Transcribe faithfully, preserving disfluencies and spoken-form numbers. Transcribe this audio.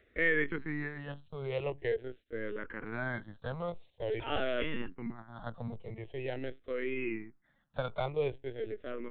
Eh, de hecho, sí, ya estudié lo que es este, la carrera de sistemas. Ahorita, ah, como, como quien dice, ya me estoy tratando de especializar, ¿no?